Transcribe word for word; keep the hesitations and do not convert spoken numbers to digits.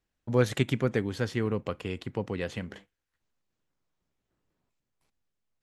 ¿Vos qué equipo te gusta así Europa? ¿Qué equipo apoyas siempre?